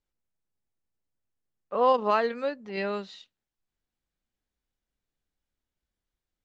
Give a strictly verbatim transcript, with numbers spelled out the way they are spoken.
Oh, valha-me Deus.